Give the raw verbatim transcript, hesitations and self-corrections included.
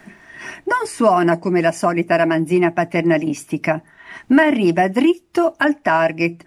Non suona come la solita ramanzina paternalistica, ma arriva dritto al target,